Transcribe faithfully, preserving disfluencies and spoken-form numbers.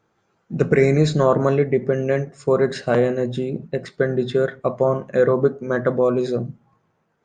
The brain is normally dependent for its high energy expenditure upon aerobic metabolism.